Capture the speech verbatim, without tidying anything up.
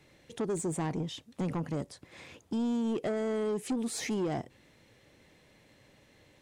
todas as áreas, em concreto. E a filosofia